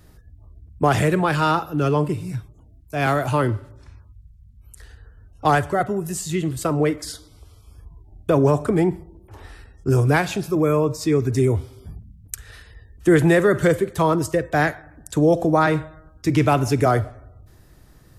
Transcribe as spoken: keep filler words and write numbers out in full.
My head and my heart are no longer here. They are at home. I have grappled with this decision for some weeks, but welcoming Lil Nash into the world sealed the deal. There is never a perfect time to step back, to walk away, to give others a go.